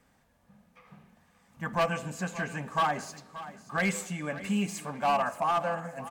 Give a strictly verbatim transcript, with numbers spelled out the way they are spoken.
Dear brothers and sisters in Christ, grace to you and peace from God our Father and